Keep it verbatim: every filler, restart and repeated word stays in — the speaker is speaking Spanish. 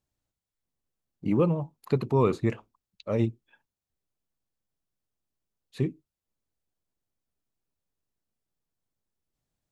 Y bueno, ¿qué te puedo decir? Ahí, sí,